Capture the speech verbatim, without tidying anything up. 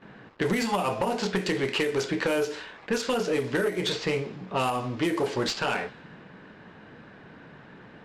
The reason why I bought this particular kit was because this was a very interesting um, vehicle for its time.